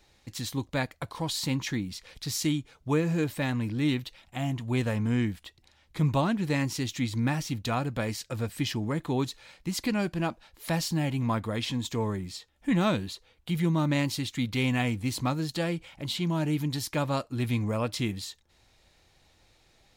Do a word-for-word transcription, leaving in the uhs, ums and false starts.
It's just look back across centuries to see where her family lived and where they moved. Combined with Ancestry's massive database of official records, this can open up fascinating migration stories. Who knows? Give your mum Ancestry D N A this Mother's Day and she might even discover living relatives.